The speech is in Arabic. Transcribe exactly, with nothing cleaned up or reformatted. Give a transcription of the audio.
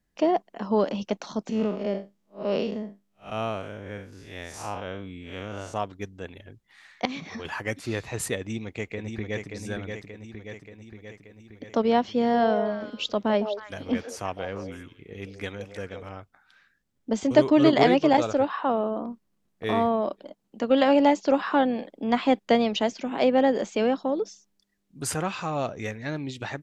هو هي كانت خطيرة. اه يعني صعب جدا يعني. والحاجات فيها تحسي قديمة كده، كأنك رجعتي بالزمن كده، كأنك رجعتي كأنك رجعتي كأنك رجعتي الطبيعة فيها مش طبيعية. لا بجد صعب قوي، ايه الجمال ده يا جماعة. بس انت كل ولو جوريك الأماكن اللي برضه عايز على فكرة. تروحها، ايه؟ اه انت كل الأماكن اللي عايز تروحها الناحية التانية، مش عايز تروح أي بلد آسيوية خالص؟ بصراحة يعني أنا مش بحب